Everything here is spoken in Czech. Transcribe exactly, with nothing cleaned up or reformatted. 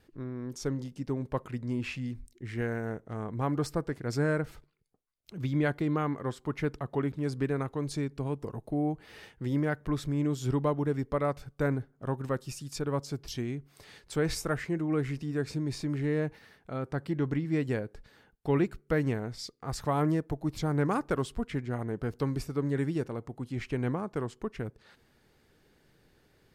mm, jsem díky tomu pak klidnější, že uh, mám dostatek rezerv, vím, jaký mám rozpočet a kolik mě zbyde na konci tohoto roku, vím, jak plus minus zhruba bude vypadat ten rok dva tisíce dvacet tři. Co je strašně důležitý, tak si myslím, že je uh, taky dobrý vědět, kolik peněz, a schválně pokud třeba nemáte rozpočet žádný, v tom byste to měli vidět, ale pokud ještě nemáte rozpočet,